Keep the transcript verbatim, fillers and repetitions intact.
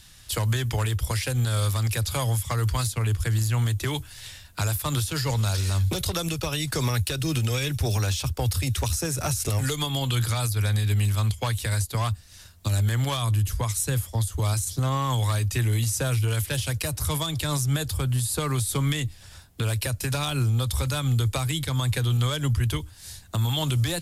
Perturbé pour les prochaines vingt-quatre heures. On fera le point sur les prévisions météo à la fin de ce journal. Notre-Dame de Paris comme un cadeau de Noël pour la charpenterie Thouarsais-Asselin. Le moment de grâce de l'année deux mille vingt-trois qui restera dans la mémoire du Thouarsais François Asselin aura été le hissage de la flèche à quatre-vingt-quinze mètres du sol au sommet de la cathédrale Notre-Dame de Paris comme un cadeau de Noël, ou plutôt un moment de béatitude.